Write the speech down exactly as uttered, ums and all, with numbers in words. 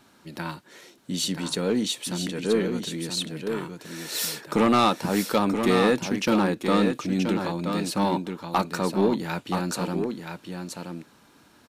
이십이 절, 이십삼 절을 읽어드리겠습니다. 그러나 다윗과 함께 그러나 출전하였던 군인들 가운데서 악하고 야비한 사람, 야비한 사람